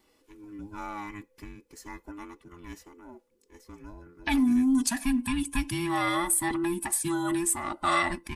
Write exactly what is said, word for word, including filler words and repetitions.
en un lugar que, que sea con la naturaleza, no. Eso no, no. Hay mucha gente, viste, que va a hacer meditaciones a parques